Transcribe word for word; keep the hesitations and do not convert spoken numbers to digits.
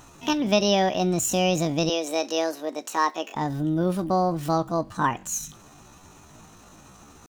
Second video in the series of videos that deals with the topic of movable vocal parts.